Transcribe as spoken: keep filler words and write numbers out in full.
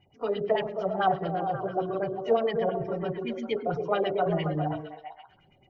Poi il testo nasce dalla collaborazione tra informatisti e Pasquale Pannella.